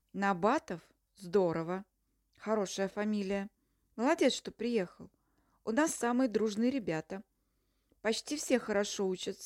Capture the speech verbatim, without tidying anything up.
Набатов? Здорово. Хорошая фамилия. Молодец, что приехал. У нас самые дружные ребята. Почти все хорошо учатся.